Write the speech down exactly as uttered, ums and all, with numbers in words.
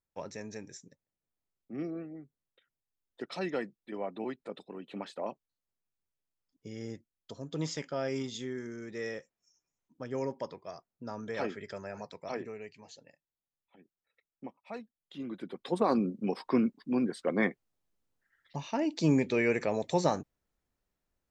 は全然ですね。うーん。で、海外ではどういったところ行きました？えーっと、本当に世界中で、まあ、ヨーロッパとか南米はい、アフリカの山とかはい、いろいろ行きましたね。はい。まあ、ハイキングというと登山も含むんですかね？まあ、ハイキングというよりかはもう登山